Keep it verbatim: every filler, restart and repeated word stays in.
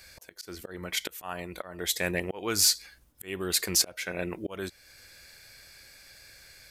politics has very much defined our understanding. What was Weber's conception, and what is